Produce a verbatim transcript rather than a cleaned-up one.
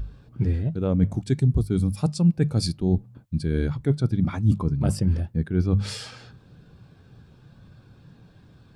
네. 그다음에 국제 캠퍼스에서는 사 점대까지도 이제 합격자들이 많이 있거든요. 맞습니다. 예, 그래서